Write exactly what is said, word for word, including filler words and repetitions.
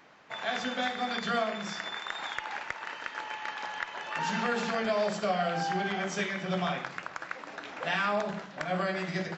Asher Beck on the drums. When she first joined All Stars, she wouldn't even sing into the mic. Now, whenever I need to get the